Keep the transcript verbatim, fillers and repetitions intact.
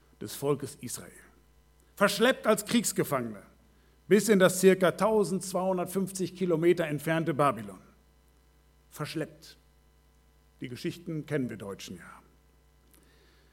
des Volkes Israel. Verschleppt als Kriegsgefangene bis in das ca. eintausendzweihundertfünfzig Kilometer entfernte Babylon. Verschleppt. Die Geschichten kennen wir Deutschen ja.